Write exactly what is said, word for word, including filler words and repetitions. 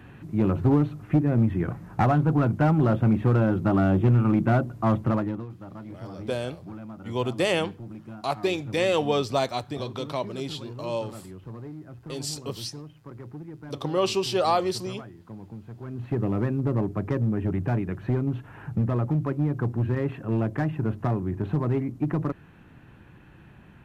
i a les dues, fi d'emissió. Abans de connectar amb les emissores de la Generalitat, els treballadors de Ràdio Sabadell... Then, you go to DAM. I think DAM was like, I think a good combination of... In, of the commercial shit, obviously. Com a conseqüència de la venda del paquet majoritari d'accions de la companyia que posseix la Caixa d'Estalvis de Sabadell i que...